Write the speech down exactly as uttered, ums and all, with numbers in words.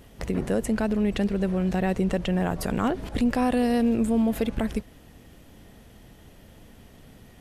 Activități în cadrul unui centru de voluntariat intergenerațional, prin care vom oferi practic